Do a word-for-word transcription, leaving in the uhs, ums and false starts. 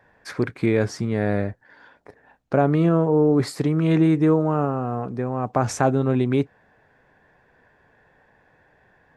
porque assim é, para mim o, o streaming ele deu uma deu uma passada no limite